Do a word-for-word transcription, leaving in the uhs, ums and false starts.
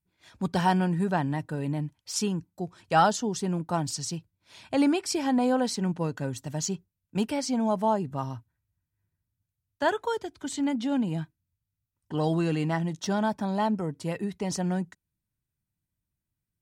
Mutta hän on hyvän näköinen, sinkku ja asuu sinun kanssasi. Eli miksi hän ei ole sinun poikaystäväsi? Mikä sinua vaivaa? Tarkoitatko sinä Johnia? Chloe oli nähnyt Jonathan Lambertia yhteensä noin